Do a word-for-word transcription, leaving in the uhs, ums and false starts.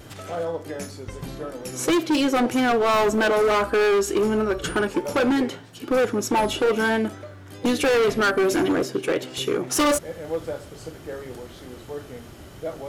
By all appearances, externally. Safety is on panel walls, metal lockers, even electronic equipment. Keep away from small children. Use dry erase markers and erase with dry tissue. So it's and, and was that specific area where she was working, that was